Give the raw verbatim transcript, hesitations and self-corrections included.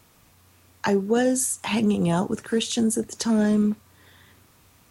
I was hanging out with Christians at the time,